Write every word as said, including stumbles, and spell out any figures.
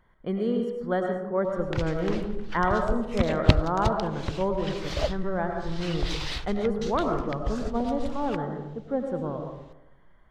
In these pleasant courts of learning, Allison Fair arrived on a golden September afternoon, and was warmly welcomed by Miss Harlan, the principal.